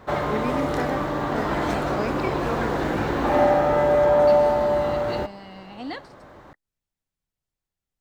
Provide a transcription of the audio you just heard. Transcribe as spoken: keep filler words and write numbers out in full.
قوليلي تلات فواكه. آه، آه، عنب